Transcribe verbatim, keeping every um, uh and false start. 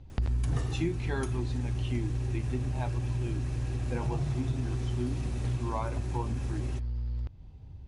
Two caribous in a queue, they didn't have a clue that I was using their flute to ride a fallen tree.